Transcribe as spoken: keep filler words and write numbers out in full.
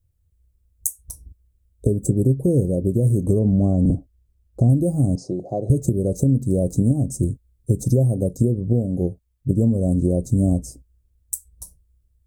Ebicu birikwera biri ahaiguru omu mwanya, kandi ahansi hariho ekibira ky'emiti ya kinyaatsi ekiri ahagati y'ebibungo biri omu rangi ya kinyaatsi.